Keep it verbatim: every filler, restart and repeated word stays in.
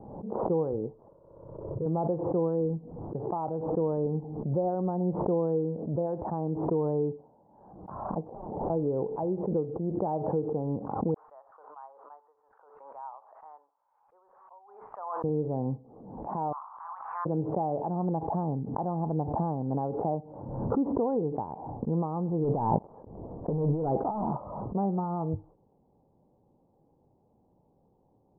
stories. Your mother's story, your father's story, their money story, their time story. I can't tell you, I used to go deep dive coaching with this with my, my business coaching gals, and it was always so amazing how I would hear them say, I don't have enough time, I don't have enough time, and I would say, whose story is that? Your mom's or your dad's? And they'd be like, oh, my mom's.